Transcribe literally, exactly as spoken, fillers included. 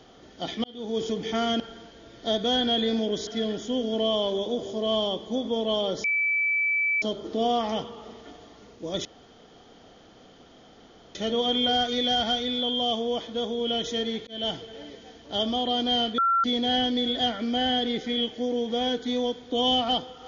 أحمده سبحانه أبان لمرسل صغرى وأخرى كبرى الطاعة، وأشهد أن لا إله إلا الله وحده لا شريك له أمرنا باغتنام الأعمال في القربات والطاعة